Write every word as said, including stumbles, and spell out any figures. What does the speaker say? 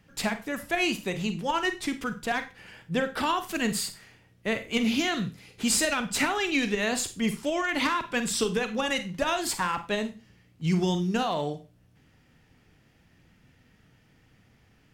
protect their faith, that he wanted to protect their confidence in him. He said, I'm telling you this before it happens so that when it does happen, you will know